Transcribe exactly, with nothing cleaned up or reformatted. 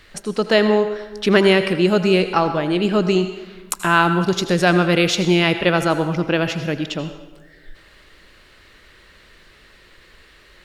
túto tému, či má nejaké výhody alebo aj nevýhody a možno či to je zaujímavé riešenie aj pre vás alebo možno pre vašich rodičov.